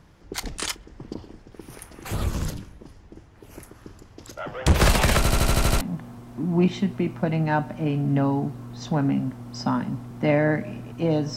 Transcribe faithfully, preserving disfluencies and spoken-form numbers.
We should be putting up a no swimming sign. There is